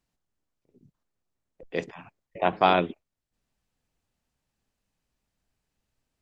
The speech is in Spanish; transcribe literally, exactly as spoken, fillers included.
Está, está fácil.